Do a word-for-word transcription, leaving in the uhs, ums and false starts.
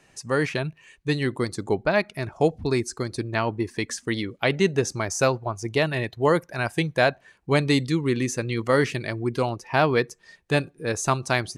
version, then you're going to go back and hopefully it's going to now be fixed for you. I did this myself once again and it worked, and I think that when they do release a new version and we don't have it, then uh, sometimes